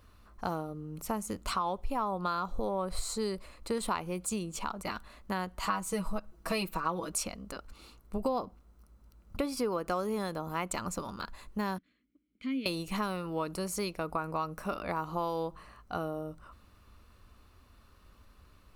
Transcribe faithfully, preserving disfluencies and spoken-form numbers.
嗯，算是逃票吗？或是就是耍一些技巧这样，那他是会可以罚我钱的。不过，就其实我都听得懂他在讲什么嘛。那他也一看我就是一个观光客，然后呃，